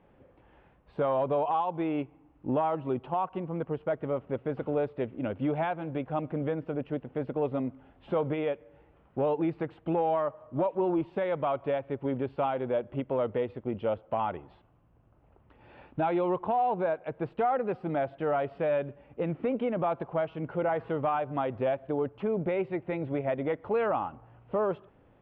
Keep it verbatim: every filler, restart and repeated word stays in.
So although I'll be largely talking from the perspective of the physicalist, if you know, if you haven't become convinced of the truth of physicalism, so be it. We'll at least explore what will we say about death if we've decided that people are basically just bodies. Now you'll recall that at the start of the semester I said, in thinking about the question, could I survive my death, there were two basic things we had to get clear on. First,